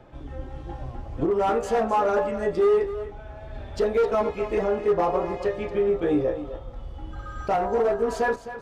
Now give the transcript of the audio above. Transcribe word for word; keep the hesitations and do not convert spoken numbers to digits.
गुरु नानक साहब महाराज जी ने जे चंगे काम किए हैं ते बाबर की चक्की पीनी पई है। धन गुरु अर्जन साहब